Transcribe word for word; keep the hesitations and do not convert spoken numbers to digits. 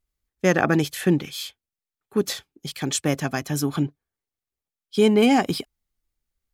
werde aber nicht fündig. Gut, ich kann später weitersuchen. Je näher ich